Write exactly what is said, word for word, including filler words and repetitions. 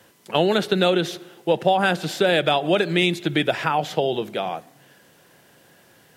I want us to notice what Paul has to say about what it means to be the household of God.